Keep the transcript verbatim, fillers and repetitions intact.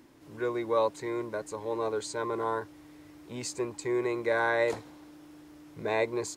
really well tuned. That's a whole nother seminar. Easton Tuning Guide, Magnus